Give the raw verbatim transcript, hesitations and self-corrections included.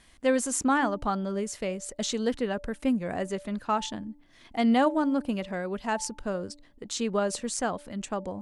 There was a smile upon Lily's face as she lifted up her finger as if in caution, and no one looking at her would have supposed that she was herself in trouble.